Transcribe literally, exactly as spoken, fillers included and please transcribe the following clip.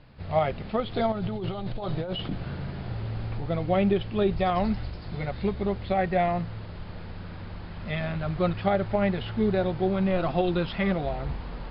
Alright, the first thing I'm going to do is unplug this. We're going to wind this blade down. We're going to flip it upside down. And I'm going to try to find a screw that'll go in there to hold this handle on.